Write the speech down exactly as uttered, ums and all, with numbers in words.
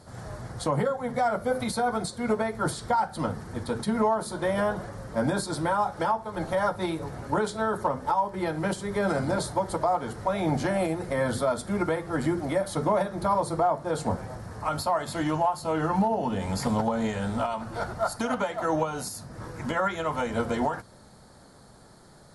So here we've got a fifty-seven Studebaker Scotsman. It's a two-door sedan, and this is Mal Malcolm and Kathy Risner from Albion, Michigan, and this looks about as plain Jane as uh, Studebaker as you can get. So go ahead and tell us about this one. I'm sorry, sir, you lost all your moldings on the way in. Um, Studebaker was very innovative. They weren't